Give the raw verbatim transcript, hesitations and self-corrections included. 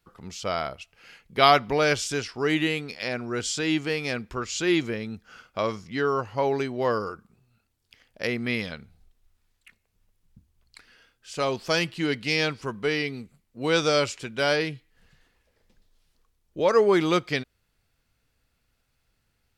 circumcised. God bless this reading and receiving and perceiving of your holy word. Amen. So thank you again for being with us today. What are we looking at?